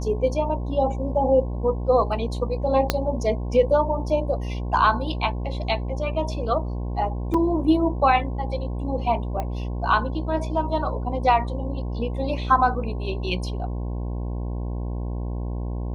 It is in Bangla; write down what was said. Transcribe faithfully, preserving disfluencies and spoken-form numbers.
যেতে যে আমার কি অসুবিধা হয়ে- হতো, মানে ছবি তোলার জন্য যে- যেতেও মন চাইতো। তা আমি একটা স- একটা জায়গা ছিল টু ভিউ পয়েন্ট না জানি টু হ্যান্ড পয়েন্ট। তো আমি কি করেছিলাম জানো, ওখানে যার জন্য আমি লিটারালি হামাগুড়ি দিয়ে গিয়েছিলাম।